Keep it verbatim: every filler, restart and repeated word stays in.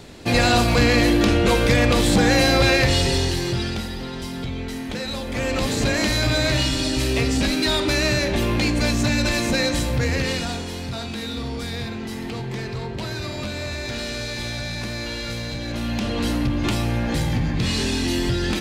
Lo que no se ve, de lo que no se ve, enséñame, mi fe se desespera, anhelo ver lo que no puedo ver.